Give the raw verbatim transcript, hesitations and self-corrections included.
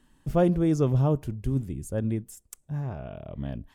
find ways of how to do this. And it's, ah, man.